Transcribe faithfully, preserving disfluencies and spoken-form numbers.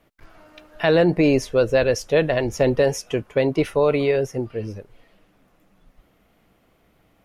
Alan Pease was arrested and sentenced to twenty-four years in prison.